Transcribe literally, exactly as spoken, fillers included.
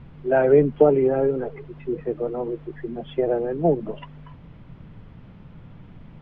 la eventualidad de una crisis económica y financiera en el mundo.